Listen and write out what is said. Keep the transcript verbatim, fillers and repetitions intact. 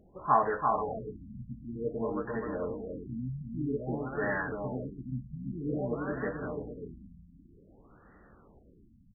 powder hobble. What we're going to do is grab